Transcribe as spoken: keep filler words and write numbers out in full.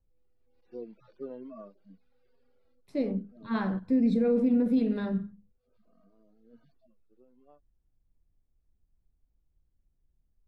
Film, cartoni animati. Sì. Ah, tu dici proprio film film. Ah, cartoni animati.